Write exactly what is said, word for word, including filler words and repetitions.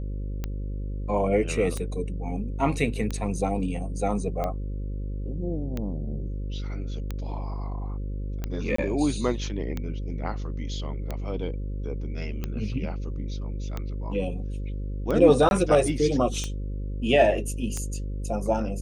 Oh, Eritrea is a good one. I'm thinking Tanzania, Zanzibar. Ooh, Zanzibar. And yes. They always mention it in the in the Afrobeat song. I've heard it the, the name in a few mm-hmm. Afrobeat songs. Zanzibar. Yeah. Where you know, Zanzibar is pretty east? much. Yeah, it's east. Tanzania is